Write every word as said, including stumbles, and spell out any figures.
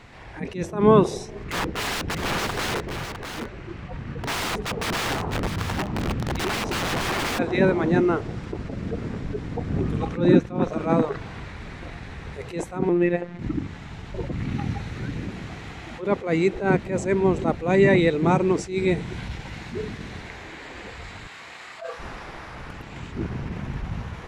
Aquí estamos. El día de mañana, porque el otro día estaba cerrado. Aquí estamos, miren. Pura playita, ¿qué hacemos? La playa y el mar nos sigue.